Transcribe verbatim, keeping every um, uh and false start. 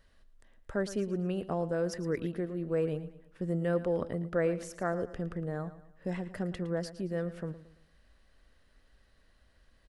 Percy would meet all those who were eagerly waiting for the noble and brave Scarlet Pimpernel, who had come to rescue them from